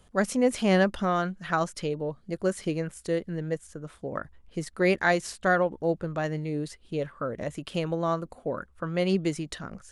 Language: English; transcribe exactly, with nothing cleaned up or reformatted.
Resting his hand upon the house table, Nicholas Higgins stood in the midst of the floor, his great eyes startled open by the news he had heard as he came along the court from many busy tongues.